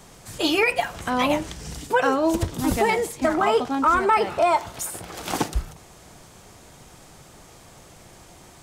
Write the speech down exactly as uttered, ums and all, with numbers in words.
Here we go. Oh, I got put, oh my put goodness. the Here, weight on, on my hips.